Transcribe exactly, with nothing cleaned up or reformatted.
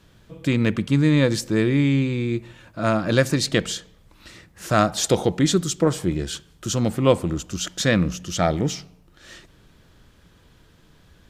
την επικίνδυνη αριστερή α, ελεύθερη σκέψη. Θα στοχοποιήσω τους πρόσφυγες, τους ομοφυλόφιλους, τους ξένους, τους άλλους